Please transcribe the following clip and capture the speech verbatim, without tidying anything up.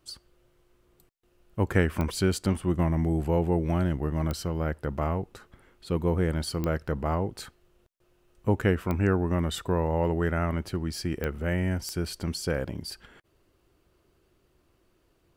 Okay, from systems, we're going to move over one and we're going to select about. So go ahead and select about. Okay, from here, we're going to scroll all the way down until we see advanced system settings.